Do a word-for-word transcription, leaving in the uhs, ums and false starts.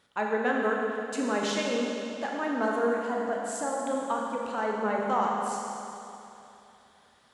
I remember, to my shame, that my mother had but seldom occupied my thoughts.